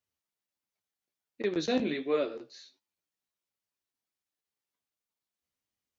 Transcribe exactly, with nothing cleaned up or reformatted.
It was only words.